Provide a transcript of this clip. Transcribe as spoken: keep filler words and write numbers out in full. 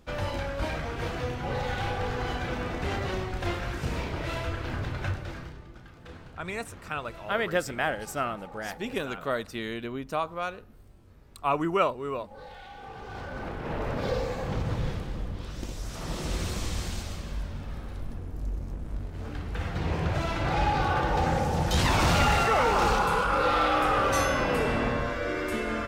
I mean, that's kind of like all I mean, it doesn't matter. It's not on the bracket. Speaking of the criteria, did we talk about it? Uh, we will. We will.